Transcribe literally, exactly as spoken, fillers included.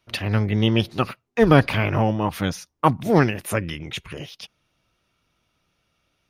Die Abteilung genehmigt noch immer kein Homeoffice, obwohl nichts dagegen spricht.